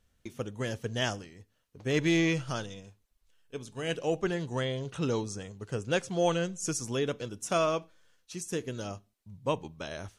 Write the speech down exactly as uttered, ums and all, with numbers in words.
for the grand finale. But baby, honey, it was grand opening, grand closing, because next morning, Sis is laid up in the tub. She's taking a bubble bath.